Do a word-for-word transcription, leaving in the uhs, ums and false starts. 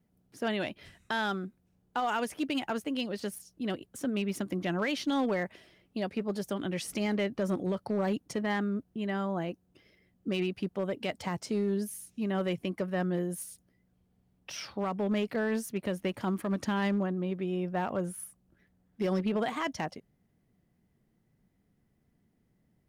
So anyway, um, oh, I was keeping it. I was thinking it was just, you know, some maybe something generational where, you know, people just don't understand it. It doesn't look right to them. You know, like maybe people that get tattoos, you know, they think of them as troublemakers because they come from a time when maybe that was the only people that had tattoos.